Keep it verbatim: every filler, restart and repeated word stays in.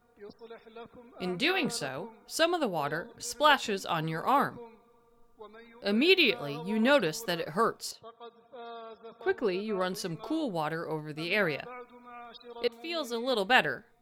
In doing so, some of the water splashes on your arm. Immediately, you notice that it hurts. Quickly, you run some cool water over the area. It feels a little better,